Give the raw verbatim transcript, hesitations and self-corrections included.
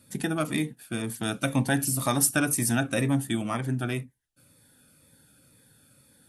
في كده بقى في ايه، في في اتاك اون تايتنز خلاص ثلاث سيزونات تقريبا في يوم، عارف انت ليه؟